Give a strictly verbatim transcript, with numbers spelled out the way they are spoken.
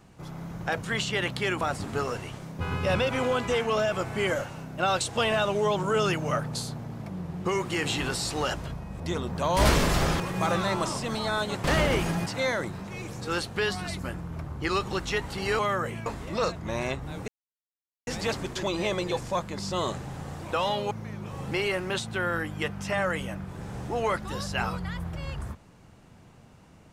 I appreciate a kid with responsibility. Yeah, maybe one day we'll have a beer, and I'll explain how the world really works. Who gives you the slip? Dealer dog. By the name of Simeon, you Hey! Terry. So this businessman, he look legit to you? Worry. Look, man. It's just between him and your fucking son. Don't worry. Me and Mister Yetarian, we'll work this out.